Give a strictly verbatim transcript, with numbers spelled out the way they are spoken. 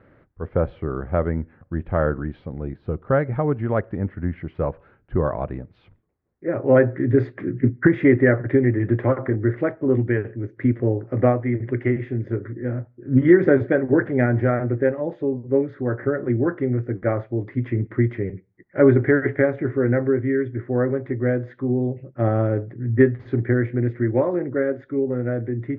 professor, having retired recently. So, Craig, how would you like to introduce yourself to our audience? Yeah, well, I just appreciate the opportunity to talk and reflect a little bit with people about the implications of uh, the years I've spent working on John, but then also those who are currently working with the gospel, teaching, preaching. I was a parish pastor for a number of years before I went to grad school, uh, did some parish ministry while in grad school, and I've been teaching